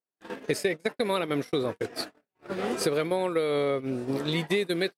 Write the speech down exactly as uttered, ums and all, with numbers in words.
Et c'est exactement la même chose en fait. C'est vraiment le, l'idée de mettre